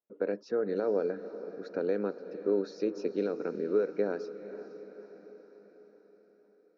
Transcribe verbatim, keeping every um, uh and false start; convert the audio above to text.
Operatsioonilauale, kus talle eemaldati kõhust seitse kilogrammi võõrkehasid.